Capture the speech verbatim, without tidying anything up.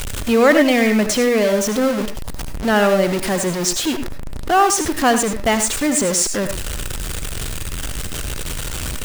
The ordinary material is adobe, not only because it is cheap, but also because it best resists earth.